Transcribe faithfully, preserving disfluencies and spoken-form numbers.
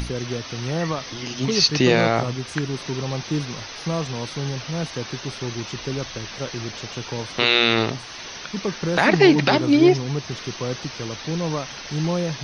Sergeja Tanjeva, koji je pripadao tradiciji ruskog romantizma, snažno oslonjen na estetiku svog učitelja Petra Iliča Čajkovskog. Ipak presud ulogu razvijene umetničke poetike Lapunova imao je